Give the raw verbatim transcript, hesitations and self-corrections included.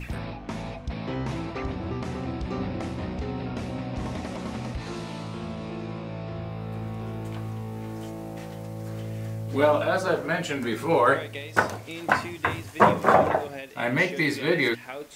Well, as I've mentioned before, right, guys, in today's video, I'm going to go ahead and I make these videos how